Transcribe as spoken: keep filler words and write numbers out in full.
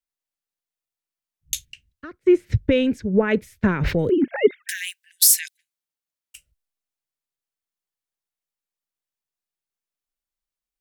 Artist paints white star for sky blue circle.